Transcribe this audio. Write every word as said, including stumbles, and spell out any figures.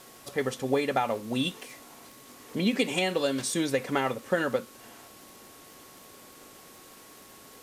papers to wait about a week. I mean, you can handle them as soon as they come out of the printer, but